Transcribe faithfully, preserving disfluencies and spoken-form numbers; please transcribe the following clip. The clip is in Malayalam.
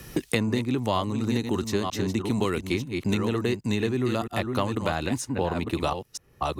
എന്തെങ്കിലും വാങ്ങുന്നതിനെക്കുറിച്ച് ചിന്തിക്കുമ്പോഴൊക്കെ നിങ്ങളുടെ നിലവിലുള്ള അക്കൗണ്ട് ബാലൻസ് ഓർമ്മിക്കുക.